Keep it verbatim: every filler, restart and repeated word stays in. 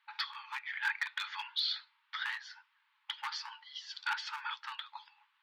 Notre rue du Lac devance, treize, trois cent dix à Saint-Martin-de-Crau.